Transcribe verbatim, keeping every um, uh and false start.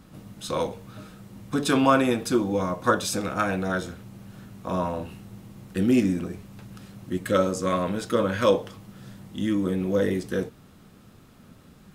So put your money into uh, purchasing the ionizer um, immediately, because um, it's going to help you in ways that